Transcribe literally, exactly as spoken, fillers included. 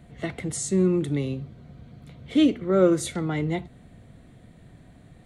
that consumed me. Heat rose from my neck